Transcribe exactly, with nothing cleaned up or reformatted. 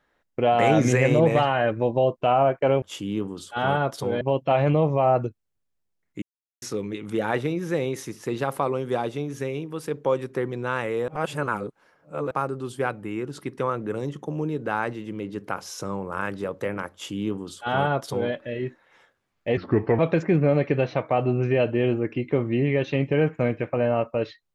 pra Bem me zen, né? renovar. Eu vou voltar, eu quero Ativos, ah, quanto são voltar renovado. isso, mi- viagem zen. Se você já falou em viagem zen, você pode terminar ela, acho, Renato, a Chapada dos Veadeiros, que tem uma grande comunidade de meditação lá, de alternativos, Ah, quanto pô, são. é, é isso. É isso que eu tava pesquisando aqui da Chapada dos Veadeiros aqui, que eu vi e achei interessante. Eu falei, nossa, acho.